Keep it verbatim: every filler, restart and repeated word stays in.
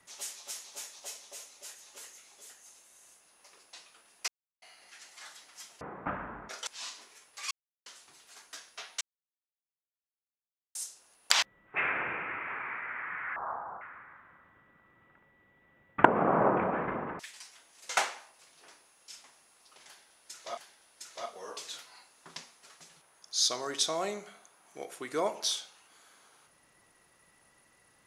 Summary time, what have we got?